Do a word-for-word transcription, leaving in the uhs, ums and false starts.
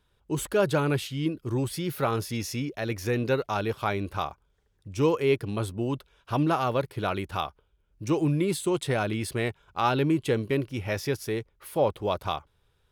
اس کا جانشین روسی فرانسیسی الیگزینڈر آلے خائن تھا، جو ایک مضبوط حملہ آور کھلاڑی تھا جو انیس سو چھیالیس میں عالمی چیمپئن کی حیثیت سے فوت ہوا تھا۔